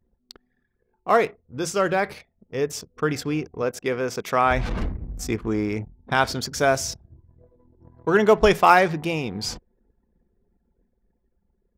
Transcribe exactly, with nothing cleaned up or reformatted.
All right, this is our deck. It's pretty sweet. Let's give this a try. See if we have some success. We're gonna go play five games.